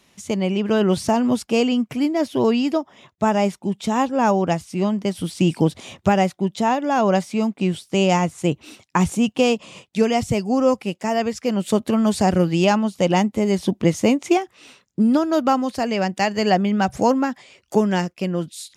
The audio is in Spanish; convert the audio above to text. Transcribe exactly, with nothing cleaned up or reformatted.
en el libro de los Salmos que Él inclina su oído para escuchar la oración de sus hijos, para escuchar la oración que usted hace. Así que yo le aseguro que cada vez que nosotros nos arrodillamos delante de su presencia, no nos vamos a levantar de la misma forma con la que nos